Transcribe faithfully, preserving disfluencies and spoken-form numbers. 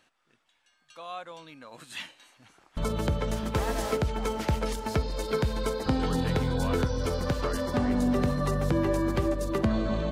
God only knows.